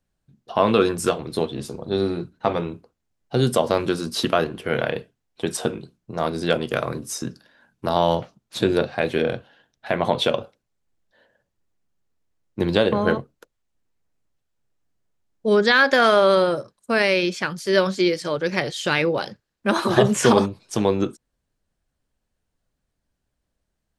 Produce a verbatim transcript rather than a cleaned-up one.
好像都已经知道我们作息什么，就是他们，他就早上就是七八点就会来就蹭你，然后就是要你给他东西吃，然后现在还觉得还蛮好笑的。你们家里也会吗？哦，我家的会想吃东西的时候就开始摔碗，然后啊，这很吵。么这么